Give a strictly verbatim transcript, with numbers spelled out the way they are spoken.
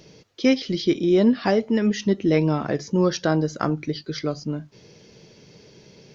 Kirchliche Ehen halten im Schnitt länger als nur standesamtlich geschlossene.